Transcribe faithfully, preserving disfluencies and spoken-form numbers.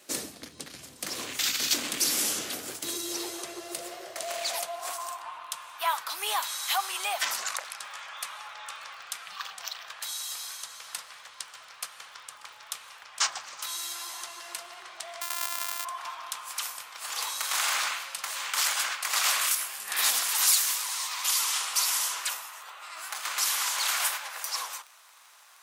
Come here, help me lift.